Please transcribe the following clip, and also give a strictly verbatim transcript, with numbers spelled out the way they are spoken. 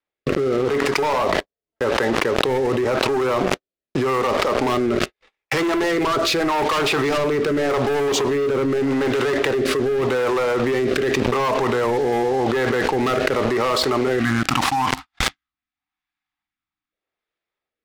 riktigt lag helt enkelt, och, och de här tror jag gör att, att man hänger med i matchen, och kanske vi har lite mera boll och så vidare, men, men det räcker inte för vår del. Vi är inte riktigt bra på det, och, och, och G B K märker att de har sina möjligheter att få